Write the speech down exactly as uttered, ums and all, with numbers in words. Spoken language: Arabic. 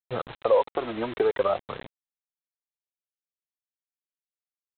لو أكتر من يوم كده كده عشوائي.